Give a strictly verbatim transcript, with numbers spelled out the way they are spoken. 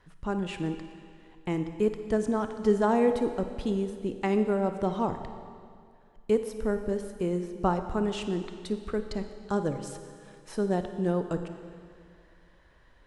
punishment, and it does not desire to appease the anger of the heart. Its purpose is by punishment to protect others, so that no